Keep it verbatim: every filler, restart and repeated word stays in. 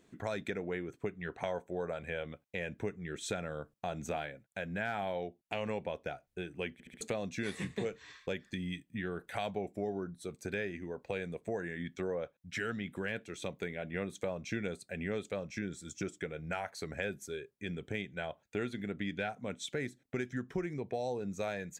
you probably get away with putting your power forward on him and putting your center on Zion. And now, I don't know about that. Like Valanciunas, you put like the your combo forwards of today who are playing the four. You know, you throw a Jeremy Grant or something on Jonas Valanciunas, and Jonas Valanciunas is just going to knock some heads in the paint. Now, there isn't going to be that much space, but if you're putting the ball in Zion's